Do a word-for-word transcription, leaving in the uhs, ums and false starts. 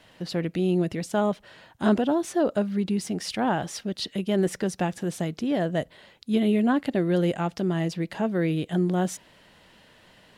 sort of being with yourself, um, but also of reducing stress, which again, this goes back to this idea that, you know, you're not going to really optimize recovery unless